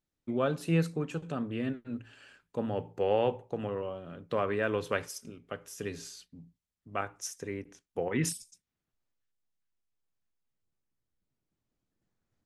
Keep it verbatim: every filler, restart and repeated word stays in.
Igual sí escucho también como pop, como eh, todavía los Back- Backstreet, Backstreet Boys.